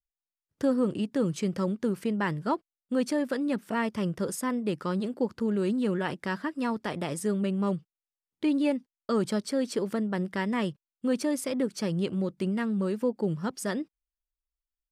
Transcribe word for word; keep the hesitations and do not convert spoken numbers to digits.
Thừa hưởng ý tưởng truyền thống từ phiên bản gốc, người chơi vẫn nhập vai thành thợ săn để có những cuộc thu lưới nhiều loại cá khác nhau tại đại dương mênh mông. Tuy nhiên, ở trò chơi Triệu Vân bắn cá này, người chơi sẽ được trải nghiệm một tính năng mới vô cùng hấp dẫn.